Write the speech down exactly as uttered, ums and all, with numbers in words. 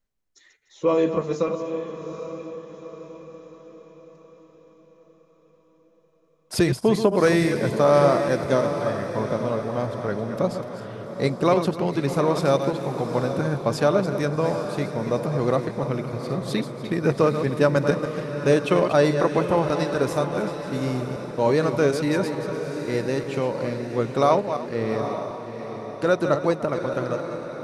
Suave, profesor. Sí, justo por ahí está Edgar eh, colocando algunas preguntas. En cloud se pueden utilizar bases de datos con componentes espaciales, entiendo, sí, con datos geográficos, sí, sí, de esto definitivamente. De hecho, hay propuestas bastante interesantes y todavía no te decides. Eh, de hecho, en Google Cloud, eh, créate una cuenta, la cuenta es gratuita.